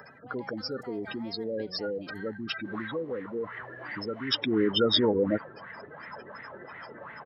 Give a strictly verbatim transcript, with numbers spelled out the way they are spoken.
Такого концерта, який називається «Задушки блюзові» або «Задушки джазові».